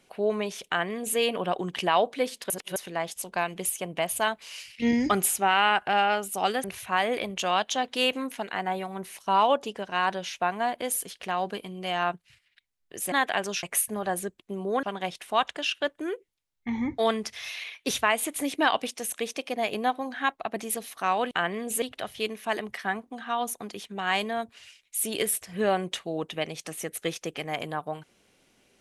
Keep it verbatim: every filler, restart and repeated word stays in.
komisch ansehen oder unglaublich, trifft es vielleicht sogar ein bisschen besser. Mhm. Und zwar äh, soll es einen Fall in Georgia geben von einer jungen Frau, die gerade schwanger ist. Ich glaube, in der Senat, also sechsten oder siebten Monat, schon recht fortgeschritten. Mhm. Und ich weiß jetzt nicht mehr, ob ich das richtig in Erinnerung habe, aber diese Frau liegt auf jeden Fall im Krankenhaus und ich meine, sie ist hirntot, wenn ich das jetzt richtig in Erinnerung habe.